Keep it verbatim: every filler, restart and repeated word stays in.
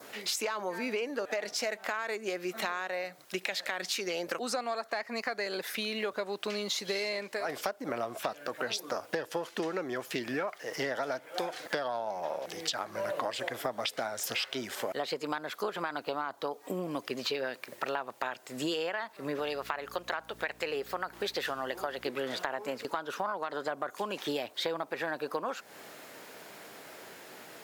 stiamo vivendo per cercare di evitare di cascarci dentro. Usano la tecnica del figlio che ha avuto un incidente. Ah, infatti me l'hanno fatto questo. Per fortuna mio figlio era a letto, però diciamo è una cosa che fa abbastanza schifo. La settimana scorsa mi hanno chiamato uno che diceva che parlava partiera, che mi voleva fare il contratto per telefono. Queste sono le cose che bisogna stare attenti. Quando suono guardo dal balcone chi è, se è una persona che conosco